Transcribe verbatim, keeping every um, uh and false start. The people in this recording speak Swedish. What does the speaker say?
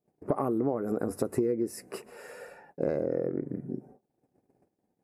på allvar en, en strategisk eh,